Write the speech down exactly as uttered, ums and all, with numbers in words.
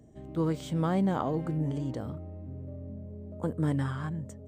durch meine Augenlider und meine Hand.